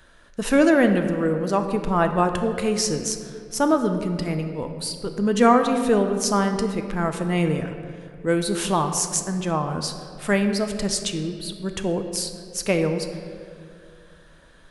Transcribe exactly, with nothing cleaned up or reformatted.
The further end of the room was occupied by tall cases, some of them containing books, but the majority filled with scientific paraphernalia, rows of flasks and jars, frames of test tubes, retorts, scales,